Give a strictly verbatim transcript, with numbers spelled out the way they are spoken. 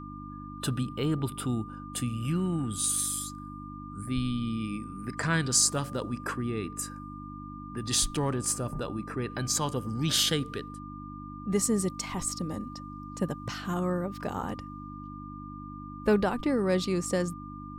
to be able to to use the the kind of stuff that we create, the distorted stuff that we create, and sort of reshape it. This is a testament to the power of God. Though Doctor Ureju says